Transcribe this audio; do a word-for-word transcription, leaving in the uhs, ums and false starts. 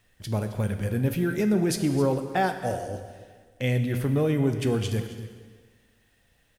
about it quite a bit. And if you're in the whiskey world at all, and you're familiar with George Dickinson,